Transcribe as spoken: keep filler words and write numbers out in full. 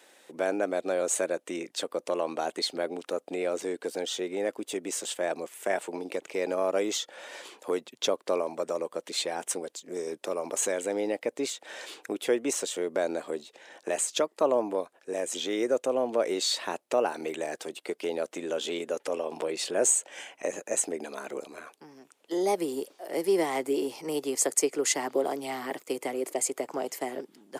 benne, mert nagyon szereti csak a Talambát is megmutatni az ő közönségének, úgyhogy biztos fel, fel fog minket kérni arra is, hogy csak Talamba dalokat is játszunk, vagy Talamba szerzeményeket is. Úgyhogy biztos vagyok benne, hogy lesz csak Talamba, lesz Zséda Talamba, és hát talán még lehet, hogy Kökény Attila Zséda Talamba is lesz. Ezt még nem árulom el. Levi, Vivaldi négy évszak ciklusából a Nyár tételét veszitek majd fel.